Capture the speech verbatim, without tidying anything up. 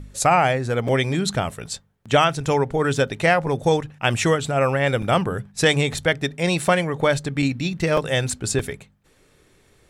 size at a morning news conference. Johnson told reporters at the Capitol, quote, "I'm sure it's not a random number," saying he expected any funding request to be detailed and specific.